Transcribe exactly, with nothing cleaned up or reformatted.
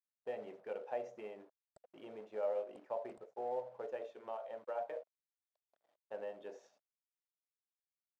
then you've got to paste in the image U R L that you copied before, quotation mark and bracket, and then just